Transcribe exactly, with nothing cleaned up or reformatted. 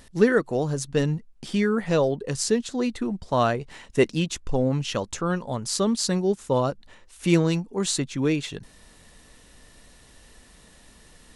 Lyrical has been here held essentially to imply that each poem shall turn on some single thought, feeling, or situation.